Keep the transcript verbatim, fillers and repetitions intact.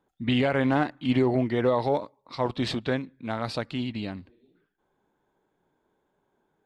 Bigarrena hiru egun geroago jaurti zuten Nagasaki hirian.